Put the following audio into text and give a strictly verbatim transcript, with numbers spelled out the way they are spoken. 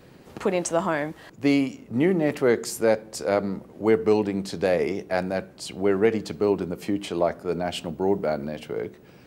put into the home. The new networks that um, we're building today and that we're ready to build in the future, like the National Broadband Network,